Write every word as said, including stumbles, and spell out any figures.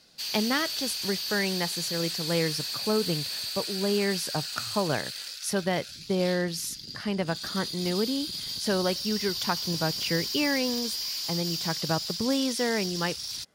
And not just referring necessarily to layers of clothing, but layers of color, so that there's kind of a continuity. So like you were talking about your earrings, and then you talked about the blazer, and you might